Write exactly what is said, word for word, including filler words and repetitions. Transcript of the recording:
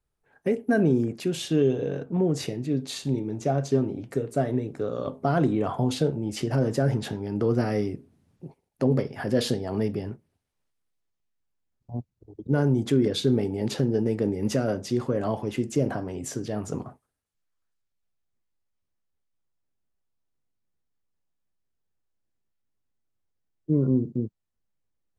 哎，那你就是目前就是你们家只有你一个在那个巴黎，然后剩你其他的家庭成员都在东北，还在沈阳那边。那你就也是每年趁着那个年假的机会，然后回去见他们一次，这样子吗？嗯嗯嗯。